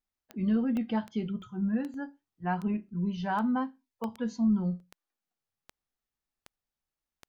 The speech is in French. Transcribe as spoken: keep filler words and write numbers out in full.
Une rue du quartier d'Outremeuse, la rue Louis-Jamme, porte son nom.